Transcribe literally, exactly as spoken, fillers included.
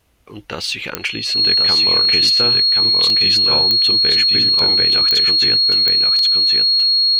und das sich anschließende Kammerorchester nutzen diesen Raum zum Beispiel beim Weihnachtskonzert. beim Weihnachtskonzert.